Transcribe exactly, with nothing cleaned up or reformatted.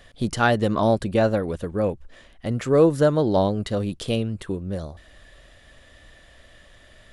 He tied them all together with a rope, and drove them along till he came to a mill.